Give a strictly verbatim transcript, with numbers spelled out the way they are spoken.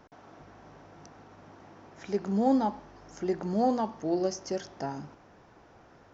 флегмона полости рта